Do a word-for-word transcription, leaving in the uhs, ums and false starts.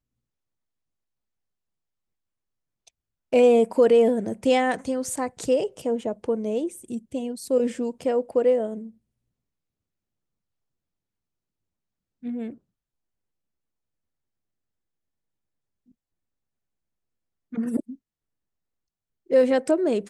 É coreana. Tem, a, tem o sake, que é o japonês, e tem o soju, que é o coreano. Uhum. Eu já tomei.